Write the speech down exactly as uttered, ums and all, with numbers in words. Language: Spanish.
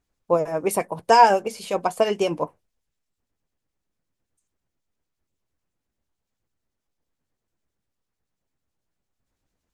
pues ves acostado, qué sé yo, pasar el tiempo.